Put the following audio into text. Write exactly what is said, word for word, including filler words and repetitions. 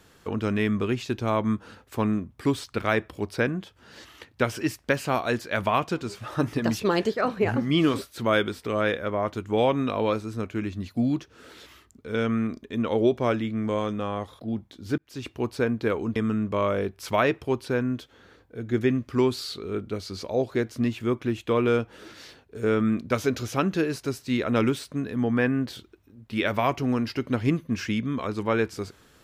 Unternehmen berichtet haben von plus drei Prozent. Das ist besser als erwartet. Es waren nämlich das meinte ich auch, ja. minus zwei bis drei erwartet worden, aber es ist natürlich nicht gut. Ähm, in Europa liegen wir nach gut siebzig Prozent der Unternehmen bei zwei Prozent Gewinn plus. Das ist auch jetzt nicht wirklich dolle. Ähm, das Interessante ist, dass die Analysten im Moment die Erwartungen ein Stück nach hinten schieben, also weil jetzt das